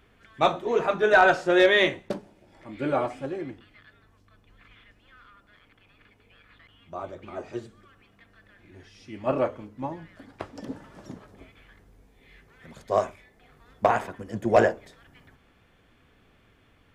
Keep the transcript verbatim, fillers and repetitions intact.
ما بتقول الحمد لله على السلامة؟ الحمد لله على السلامة. بعدك مع الحزب؟ شي مرة كنت معه؟ يا مختار بعرفك من انت ولد،